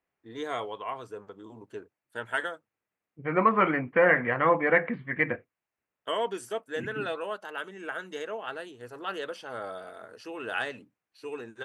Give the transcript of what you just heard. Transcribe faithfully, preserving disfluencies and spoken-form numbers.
ليها وضعها زي ما بيقولوا كده، فاهم حاجة؟ ده ده مصدر الإنتاج، يعني هو بيركّز في كده. آه بالضبط، لإن أنا لو روّقت على العميل اللي عندي هيروّق عليّا، هيطلّع لي يا باشا شغل عالي، شغل إن